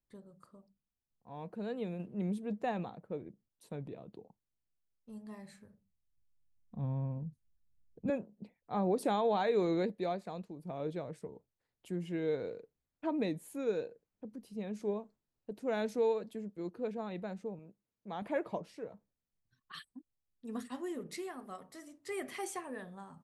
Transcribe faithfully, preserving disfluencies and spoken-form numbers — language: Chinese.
这个课，哦，可能你们你们是不是代码课算比较多？应该是。哦，那啊，我想我还有一个比较想吐槽的教授，就是他每次他不提前说，他突然说，就是比如课上到一半说我们马上开始考试。你们还会有这样的，这这也太吓人了。